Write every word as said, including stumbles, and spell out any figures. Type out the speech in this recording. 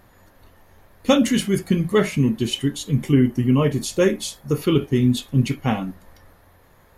Countries with congressional districts include the United States, the Philippines, and Japan.